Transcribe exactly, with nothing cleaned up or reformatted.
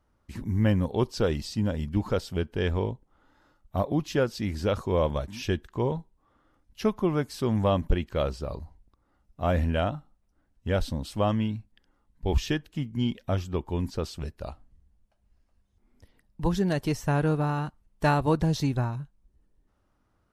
v meno Otca i Syna i Ducha Svätého a učiac ich zachovávať všetko, čokoľvek som vám prikázal. Aj hľa, ja som s vami po všetky dni až do konca sveta. Božena Tesárová, tá voda živá.